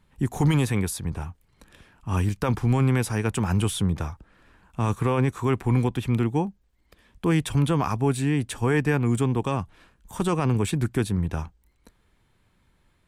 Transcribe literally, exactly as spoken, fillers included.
이 고민이 생겼습니다. 아, 일단 부모님의 사이가 좀 안 좋습니다. 아, 그러니 그걸 보는 것도 힘들고 또 이 점점 아버지의 저에 대한 의존도가 커져가는 것이 느껴집니다.